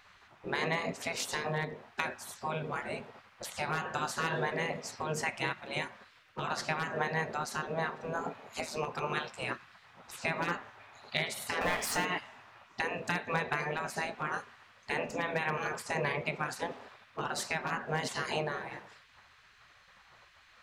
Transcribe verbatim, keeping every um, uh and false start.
मैंने fifth standard तक school पढ़ी। उसके बाद दो साल मैंने स्कूल से गैप लिया और उसके बाद मैंने दो साल में अपना हिफ्ज़ मुकम्मल किया। उसके बाद एट्थ स्टैंडर्ड से टेंथ तक मैं बेंगलोर से ही पढ़ा। टेंथ में मेरे मार्क्स थे नाइन्टी परसेंट और उसके बाद मैं शाहीन आ गया।